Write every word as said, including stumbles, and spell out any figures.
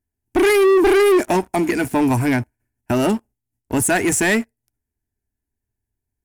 Bring, bring. Oh, I'm getting a phone call. Hang on. Hello? What's that you say?